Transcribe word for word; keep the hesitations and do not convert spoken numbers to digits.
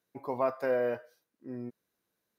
kowate